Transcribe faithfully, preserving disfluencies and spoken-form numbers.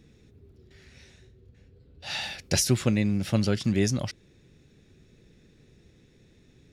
Dass du von den von solchen Wesen auch